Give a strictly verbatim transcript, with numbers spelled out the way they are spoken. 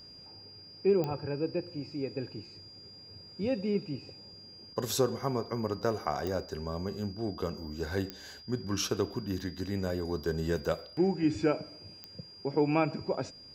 inuu hakrado dadkiisa iyo dalkiisa iyo diintiisa. Professor Maxamed Cumar Dalxa ayaa tilmaamay in buuggan uu yahay mid bulshada ku dhiirigelinaya wadaniyadda. Buuggiisa wuxuu maanta ku